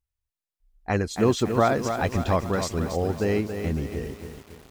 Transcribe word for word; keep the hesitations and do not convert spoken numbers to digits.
And it's no surprise, I can talk wrestling all day, any day.